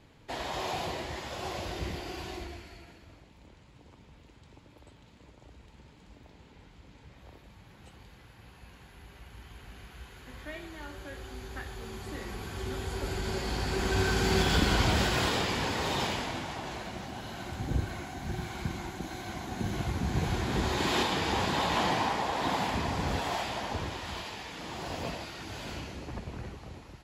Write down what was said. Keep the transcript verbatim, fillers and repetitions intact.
Train now approaching platform two, not